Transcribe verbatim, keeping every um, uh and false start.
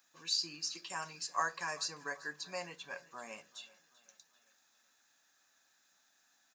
oversees the county's Archives and Records Management branch.